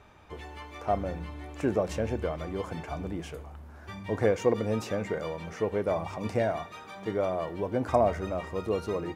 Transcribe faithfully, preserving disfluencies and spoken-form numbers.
他们制造潜水表呢有很长的历史了。OK， 说了半天潜水，我们说回到航天啊。这个我跟康老师呢合作做了一